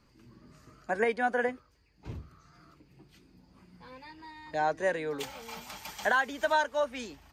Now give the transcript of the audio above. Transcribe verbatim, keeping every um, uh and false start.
മറ്റേ ലൈറ്റ് മാത്രം രാത്രി അറിയുള്ളൂ. എടാ അടിയത്തെ പാർക്ക് കോഫി